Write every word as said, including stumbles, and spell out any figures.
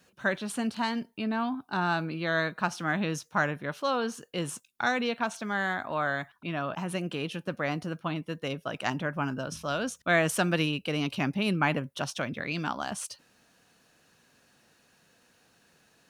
purchase intent, you know, um, your customer who's part of your flows is already a customer or, you know, has engaged with the brand to the point that they've like entered one of those flows. Whereas somebody getting a campaign might have just joined your email list.